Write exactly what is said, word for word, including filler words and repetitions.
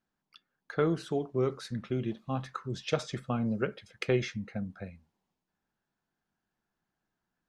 Coe's thought works included articles justifying the rectification campaign.